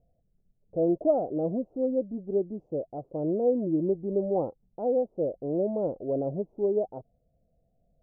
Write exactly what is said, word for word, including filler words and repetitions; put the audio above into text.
Kanko a n'ahosuo yɛ bibire bi sɛ afannan mmienu binom a ayɛ sɛ nwoma a wɔ n'ahosuo yɛ